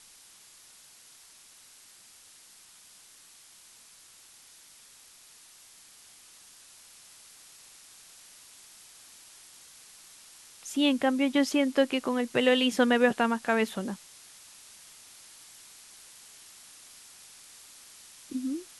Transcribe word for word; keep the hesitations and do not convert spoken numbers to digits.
Sí, en cambio yo siento que con el pelo liso me veo hasta más cabezona. Ujú.